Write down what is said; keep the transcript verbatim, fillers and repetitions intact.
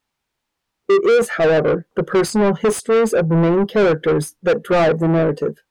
It is, however, the personal histories of the main characters that drive the narrative.